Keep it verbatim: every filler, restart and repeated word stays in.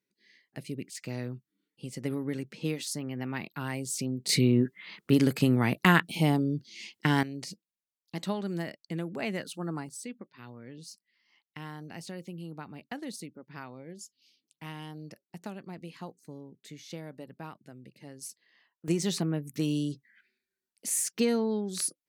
a few weeks ago. He said they were really piercing and then my eyes seemed to be looking right at him. And I told him that in a way that's one of my superpowers. And I started thinking about my other superpowers. And I thought it might be helpful to share a bit about them because these are some of the skills